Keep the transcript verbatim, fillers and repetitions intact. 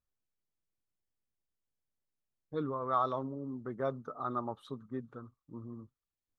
حلو أوي. على العموم بجد أنا مبسوط جدا. مهم.